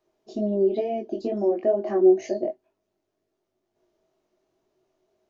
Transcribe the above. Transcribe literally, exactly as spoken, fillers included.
کی میمیره دیگه مرده و تموم شده.